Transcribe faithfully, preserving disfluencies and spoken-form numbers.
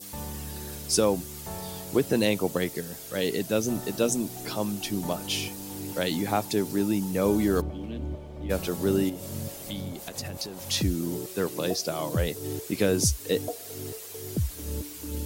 So with an ankle breaker, right, it doesn't it doesn't come too much, right? You have to really know your opponent. You have to really be attentive to their play style, right? Because it